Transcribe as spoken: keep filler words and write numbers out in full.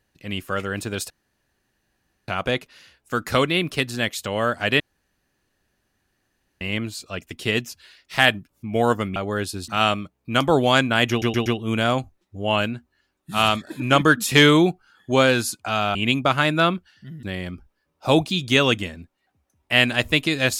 any further into this topic, for Codename Kids Next Door, I didn't names like the kids had more of a whereas his um number one Nigel Uno one um number two was uh meaning behind them mm-hmm. name Hoagie Gilligan, and I think it as